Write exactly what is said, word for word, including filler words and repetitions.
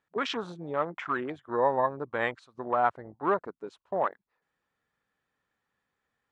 Bushes and young trees grow along the banks of the Laughing Brook at this point.